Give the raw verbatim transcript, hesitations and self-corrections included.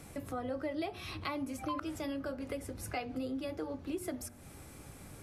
Follow कर ले। And जिसने भी चैनल को अभी तक सब्सक्राइब नहीं किया तो वो प्लीज़ सब्सक्राइब